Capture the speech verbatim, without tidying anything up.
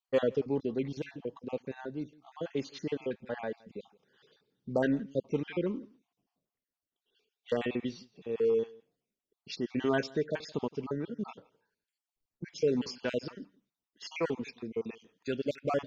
hayatı burada da güzel, o kadar fena değil. Ama Eskişehir evet bayağı iyiydi. Ben hatırlıyorum, yani biz e, işte üniversiteye kaçtım hatırlamıyorum da üç olması lazım. Şey olmuştu böyle, Cadılar Bayramı